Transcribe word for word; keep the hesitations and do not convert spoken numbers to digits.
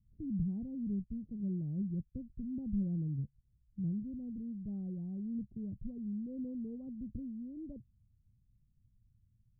ಈ ಭಾರ ಇರೋ ತೂಕಗಳನ್ನ ಎತ್ತೋಕೆ ತುಂಬ ಭಯ ನನಗೆ. ನನಗೇನಾದರೂ ಗಾಯ, ಉಳುಕು ಅಥವಾ ಇನ್ನೇನೋ ನೋವಾಗ್ಬಿಟ್ರೆ ಏನು